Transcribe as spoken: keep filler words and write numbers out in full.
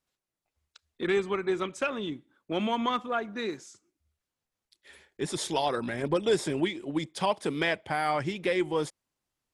It is what it is. I'm telling you, one more month like this. It's a slaughter, man. But listen, we, we talked to Matt Powell. He gave us